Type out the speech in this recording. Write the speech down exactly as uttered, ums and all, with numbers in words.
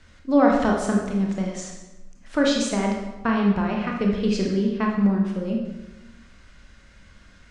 Laura felt something of this, for she said, by and by, half impatiently, half mournfully,